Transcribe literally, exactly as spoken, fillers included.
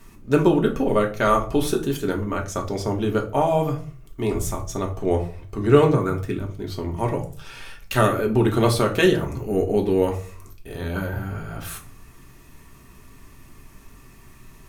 Den borde påverka positivt i den bemärkelsen att de som har blivit av med insatserna på, på grund av den tillämpning som har rått kan, borde kunna söka igen och, och då eh,